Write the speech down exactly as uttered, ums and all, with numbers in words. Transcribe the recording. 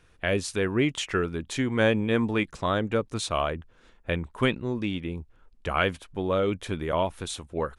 As they reached her, the two men nimbly climbed up the side, and Quentin leading, dived below to the office of work.